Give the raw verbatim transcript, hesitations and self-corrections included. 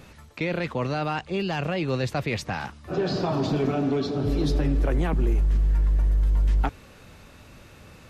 que recordaba el arraigo de esta fiesta. Ya estamos celebrando esta fiesta entrañable.